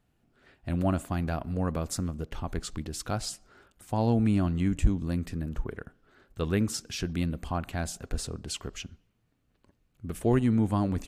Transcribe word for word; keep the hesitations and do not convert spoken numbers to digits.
and want to find out more about some of the topics we discuss, follow me on YouTube, LinkedIn, and Twitter. The links should be in the podcast episode description. Before you move on with